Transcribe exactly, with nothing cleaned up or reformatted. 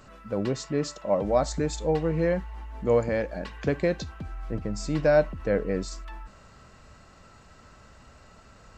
the wish list or watch list over here. Go ahead and click it. You can see that there is